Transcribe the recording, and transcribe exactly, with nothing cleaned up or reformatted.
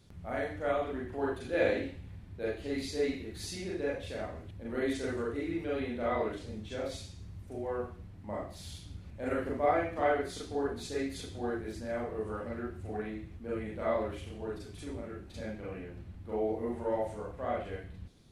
I am proud to report today that K-State exceeded that challenge and raised over eighty million dollars in just four months. And our combined private support and state support is now over one hundred forty million dollars towards a two hundred ten million dollars goal overall for a project.